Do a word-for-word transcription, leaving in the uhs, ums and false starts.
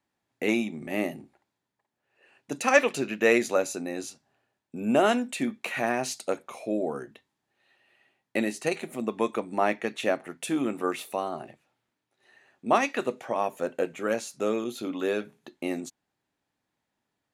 Amen. The title to today's lesson is None to Cast a Cord, and it's taken from the book of Micah chapter two and verse five. Micah the prophet addressed those who lived in